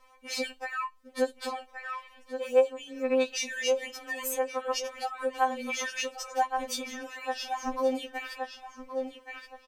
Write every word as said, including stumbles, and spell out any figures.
J'ai peur de tomber, et oui, oui, je, je vais te laisser pour je t'entends parler, je, je t'entends parler, je, je, je, je, je, je, je, je, je, je, je, je,